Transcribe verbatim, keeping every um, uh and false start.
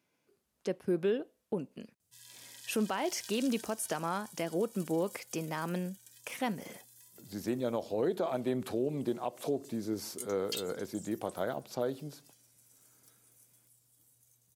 Der Pöbel unten. Schon bald geben die Potsdamer der Roten Burg den Namen Kreml. Sie sehen ja noch heute an dem Turm den Abdruck dieses äh, S E D-Parteiabzeichens.